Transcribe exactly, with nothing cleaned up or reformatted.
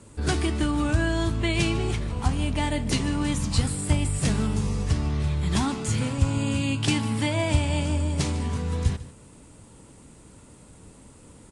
Look at the world, baby. All you gotta do is just say so, and I'll take you there.